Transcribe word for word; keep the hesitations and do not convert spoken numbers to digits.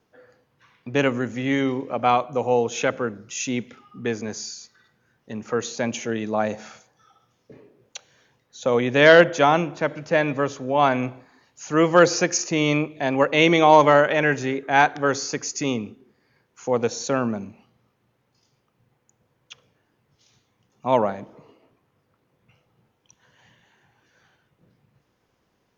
a bit of review about the whole shepherd-sheep business in first century life. So you there? John chapter ten, verse one through verse sixteen, and we're aiming all of our energy at verse sixteen for the sermon. All right.